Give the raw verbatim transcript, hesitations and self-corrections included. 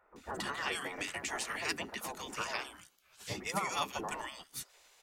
and hiring managers are having difficulty hiring. If you have open roles,